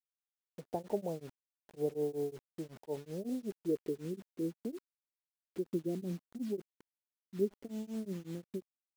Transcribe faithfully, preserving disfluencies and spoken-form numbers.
están como en cinco mil y siete mil pesos, que se llaman tubos. De esta, no sé